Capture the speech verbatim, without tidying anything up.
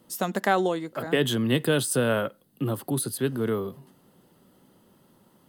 Там такая логика. Опять же, мне кажется, на вкус и цвет, говорю,